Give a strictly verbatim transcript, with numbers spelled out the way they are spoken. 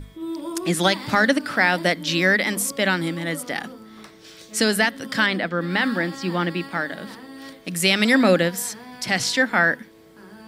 is like part of the crowd that jeered and spit on him at his death. So is that the kind of remembrance you want to be part of? Examine your motives, test your heart,